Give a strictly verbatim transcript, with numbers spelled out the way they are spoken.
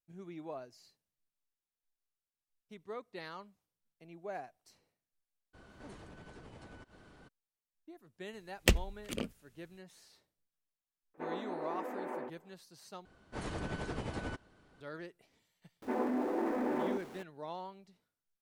who he was. He broke down and he wept. You ever been in that moment of forgiveness where you were offering forgiveness to someone who deserved it? You had been wronged